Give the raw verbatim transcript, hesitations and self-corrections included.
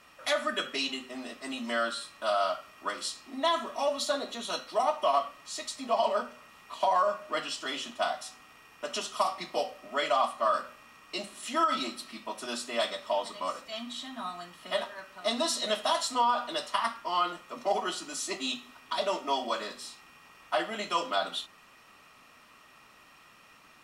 ever debated in any mayor's uh, race. Never. All of a sudden, it just uh, dropped off sixty dollar car registration tax. That just caught people right off guard. Infuriates people to this day. I get calls an about extension, it. All in favor and, of and this, and if that's not an attack on the motorists of the city, I don't know what is. I really don't, madams.